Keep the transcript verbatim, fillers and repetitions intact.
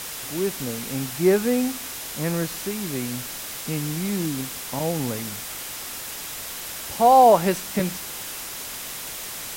with me in giving and receiving in you only. Paul has con-